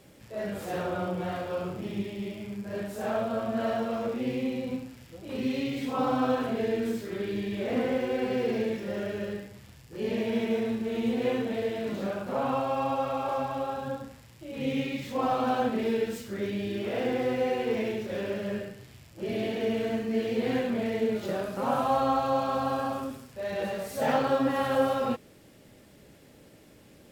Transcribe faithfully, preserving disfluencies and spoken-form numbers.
B'Tselem Elohim, B'Tselem Elohim, each one is created in the image of God. Each one is created in the image of God. B'Tselem Elohim.